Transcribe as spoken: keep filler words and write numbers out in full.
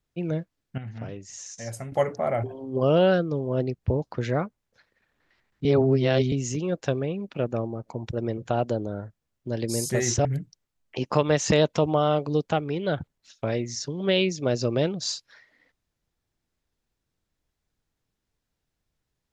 Sim, né? Uhum. Faz Essa não pode parar. um ano, um ano e pouco já. Eu e a Rizinho também, para dar uma complementada na, na Sei. alimentação. Uhum. E comecei a tomar glutamina faz um mês, mais ou menos.